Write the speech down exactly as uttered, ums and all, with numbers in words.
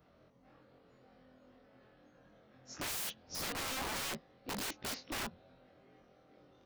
Слышь, сволочь, иди в песту!